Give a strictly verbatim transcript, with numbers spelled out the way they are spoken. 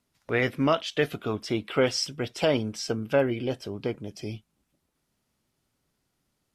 With much difficulty Chris retained some very little dignity.